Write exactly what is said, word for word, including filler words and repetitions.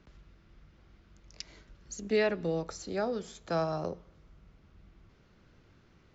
sberbox я устал